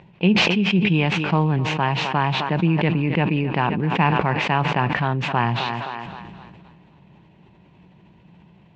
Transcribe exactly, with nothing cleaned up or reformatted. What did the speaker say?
https colon slash slash www.rufabparksouth.com slash